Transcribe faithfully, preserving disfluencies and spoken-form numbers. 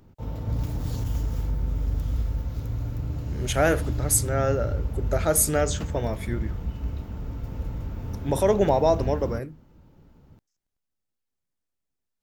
مش عارف، كنت حاسس ان انا كنت حاسس ان انا عايز اشوفها مع فيوري. هما خرجوا مع بعض مرة باين.